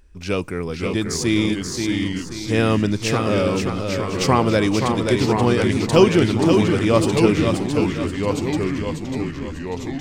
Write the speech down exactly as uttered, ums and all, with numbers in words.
Joker, like Joker, didn't see, like, see, see him and the, tra- uh, tra- uh, trauma that he went through to get to the point. I mean, he told you in the movie, but he also told you, also told you, he also told you, also told you, he also